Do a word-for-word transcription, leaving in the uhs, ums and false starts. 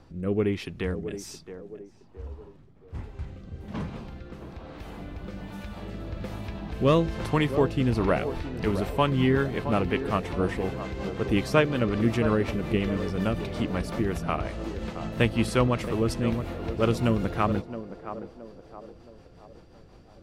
Nobody should dare Nobody miss. Should dare. Nobody should dare. Well, twenty fourteen is a wrap. It was a fun year, if not a bit controversial, but the excitement of a new generation of gaming is enough to keep my spirits high. Thank you so much for listening. Let us know in the comments.